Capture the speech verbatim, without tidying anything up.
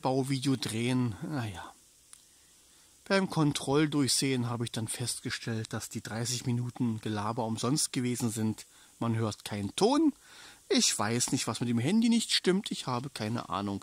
Bauvideo drehen. Naja. Beim Kontrolldurchsehen habe ich dann festgestellt, dass die dreißig Minuten Gelaber umsonst gewesen sind. Man hört keinen Ton. Ich weiß nicht, was mit dem Handy nicht stimmt. Ich habe keine Ahnung.